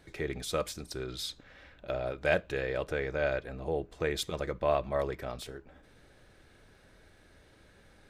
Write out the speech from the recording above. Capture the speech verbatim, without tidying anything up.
intoxicating substances uh, that day, I'll tell you that, and the whole place smelled like a Bob Marley concert.